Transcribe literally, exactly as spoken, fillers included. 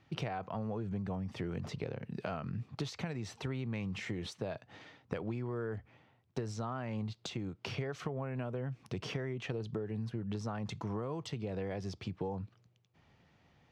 recap on what we've been going through and together. Um, just kind of these three main truths that that we were designed to care for one another, to carry each other's burdens. We were designed to grow together as his people,